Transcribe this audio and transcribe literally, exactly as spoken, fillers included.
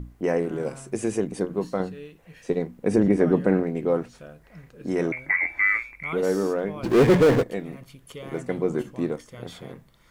Y ahí le das. Ah, Ese es el que se ocupa. sí, Sí, es el que se ocupa en el minigolf. Y el driver, right? En los campos de tiro. Ajá.